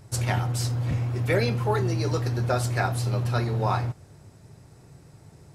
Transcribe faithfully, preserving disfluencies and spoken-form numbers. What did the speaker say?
caps. It's very important that you look at the dust caps, and I'll tell you why.